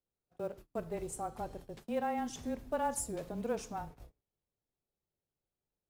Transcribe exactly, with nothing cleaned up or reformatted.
përderisa katër të tjera janë shtyr për arsye të ndryshme.